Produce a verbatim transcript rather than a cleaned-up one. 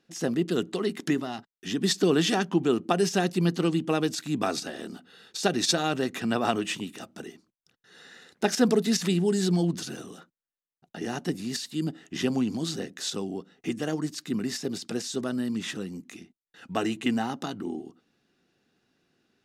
jsem vypil tolik piva, že by z toho ležáku byl padesátimetrový plavecký bazén, sady sádek na vánoční kapry. Tak jsem proti svý vůli zmoudřel. A já teď jistím, že můj mozek jsou hydraulickým listem zpresované myšlenky, balíky nápadů,